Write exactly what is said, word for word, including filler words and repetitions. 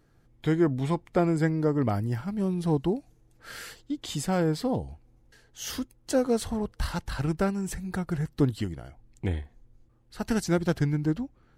되게 무섭다는 생각을 많이 하면서도 이 기사에서 숫자가 서로 다 다르다는 생각을 했던 기억이 나요. 네. 사태가 진압이 다 됐는데도